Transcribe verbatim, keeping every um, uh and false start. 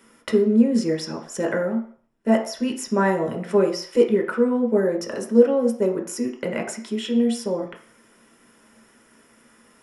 To amuse yourself, said Earl. That sweet smile and voice fit your cruel words as little as they would suit an executioner's sword.